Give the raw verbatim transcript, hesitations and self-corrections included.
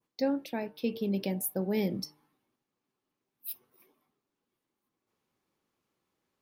Don't try kicking against the wind.